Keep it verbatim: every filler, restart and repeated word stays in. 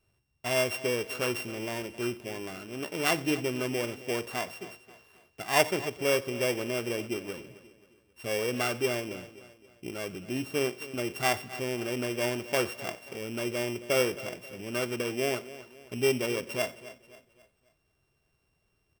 as they're tracing along the three-point line. And, and I give them no more than four tosses. The offensive player can go whenever they get ready. So it might be on the, you know, the defense may toss it to them, and they may go on the first toss, or it may go on the third toss, or whenever they want, and then they attack.